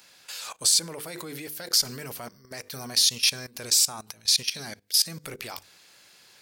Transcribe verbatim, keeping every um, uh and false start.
O se me lo fai con i V F X almeno fa, metti una messa in scena interessante. La messa in scena è sempre piatta.